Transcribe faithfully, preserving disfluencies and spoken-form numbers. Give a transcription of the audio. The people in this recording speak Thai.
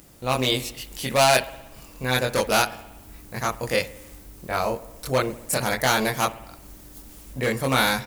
รอบนี้คิดว่าน่าจะจบแล้วนะครับโอเคเดี๋ยวทวนสถานการณ์นะครับเดินเข้ามา